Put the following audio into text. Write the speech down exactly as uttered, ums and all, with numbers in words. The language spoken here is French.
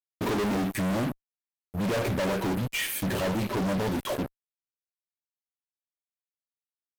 Le colonel Punion, Bulak Balaković fut gradé commandant de troupes.